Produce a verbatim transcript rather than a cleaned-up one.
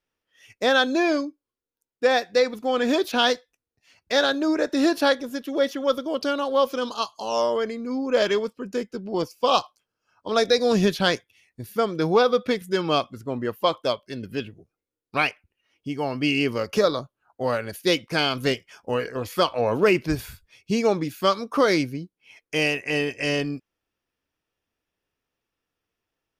And I knew that they was going to hitchhike. And I knew that the hitchhiking situation wasn't going to turn out well for them. I already knew that. It was predictable as fuck. I'm like, they're going to hitchhike. And some, whoever picks them up is going to be a fucked up individual. Right? He going to be either a killer or an escape convict or, or, some, or a rapist. He going to be something crazy. And, and, and